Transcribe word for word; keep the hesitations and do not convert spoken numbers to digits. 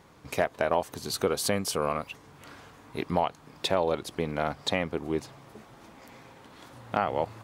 cap that off because it's got a sensor on it. It might tell that it's been uh, tampered with. Ah well,